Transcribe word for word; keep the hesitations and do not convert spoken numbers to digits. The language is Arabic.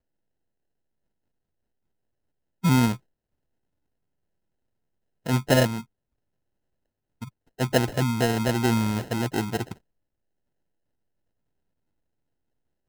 امم انت انت بتحب برضه المحلات ايه برضه؟